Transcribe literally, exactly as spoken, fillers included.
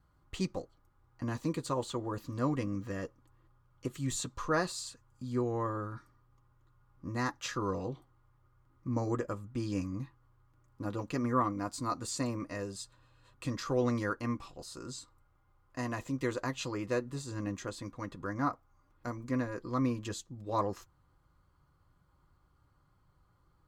people. And I think it's also worth noting that if you suppress your natural mode of being, now don't get me wrong, that's not the same as controlling your impulses. And I think there's actually, that this is an interesting point to bring up. I'm gonna, let me just waddle.